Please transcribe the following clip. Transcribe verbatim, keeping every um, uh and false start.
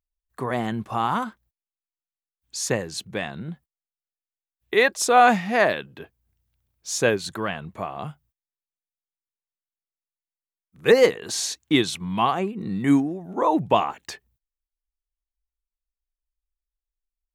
"Grandpa?" says Ben. "It's a head," says Grandpa. "This is my new robot."